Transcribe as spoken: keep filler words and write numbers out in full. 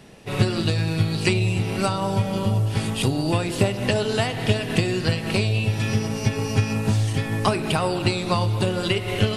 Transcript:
Losing long, so I sent a letter to the king. I told him of the little